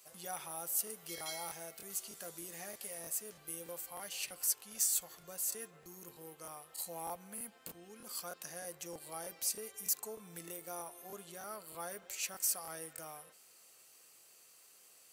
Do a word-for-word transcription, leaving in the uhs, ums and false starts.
या हाथ से गिराया है, तो इसकी तबीर है कि ऐसे बेवफा शख्स की सोहबत से दूर होगा। ख्वाब में फूल खत है जो गायब से इसको मिलेगा और या गायब शख्स आएगा।